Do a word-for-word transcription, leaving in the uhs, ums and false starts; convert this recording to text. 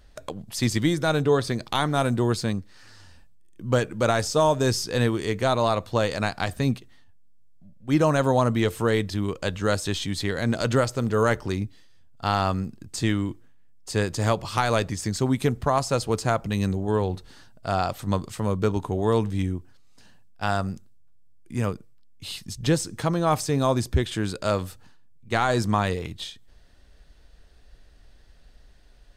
C C V is not endorsing. I'm not endorsing. But but I saw this, and it, it got a lot of play. And I, I think we don't ever want to be afraid to address issues here and address them directly um, to to to help highlight these things so we can process what's happening in the world uh, from a from a biblical worldview. Um, you know, just coming off seeing all these pictures of guys my age